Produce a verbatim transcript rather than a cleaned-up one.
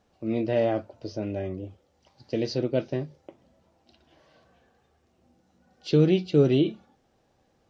उम्मीद है आपको पसंद आएंगी। चलिए शुरू करते हैं। चोरी चोरी